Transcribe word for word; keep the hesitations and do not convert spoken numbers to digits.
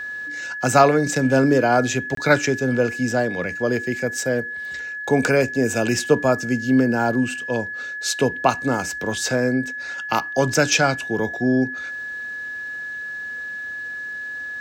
A zároveň jsem velmi rád, že pokračuje ten velký zájem o rekvalifikace. Konkrétně za listopad vidíme nárůst o sto patnáct procent a od začátku roku